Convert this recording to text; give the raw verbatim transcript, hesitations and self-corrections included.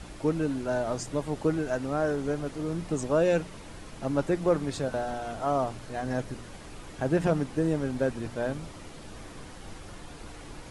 كل الاصناف وكل الانواع، زي ما تقول انت صغير، اما تكبر مش ه... اه يعني هت... هتفهم الدنيا من بدري، فاهم.